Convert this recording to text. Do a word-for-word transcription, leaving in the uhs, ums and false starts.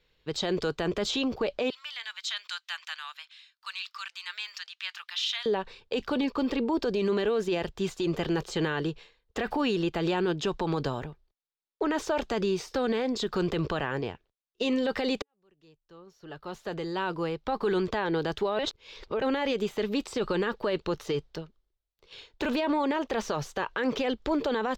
millenovecentottantacinque e il millenovecentottantanove, con il coordinamento di Pietro Cascella e con il contributo di numerosi artisti internazionali, tra cui l'italiano Gio Pomodoro. Una sorta di Stonehenge contemporanea. In località Borghetto, sulla costa del lago e poco lontano da Tuore, c'è un'area di servizio con acqua e pozzetto. Troviamo un'altra sosta anche al punto navale